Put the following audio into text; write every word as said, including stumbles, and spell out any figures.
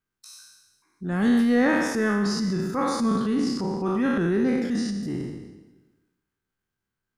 La rivière sert aussi de force motrice pour produire de l'électricité.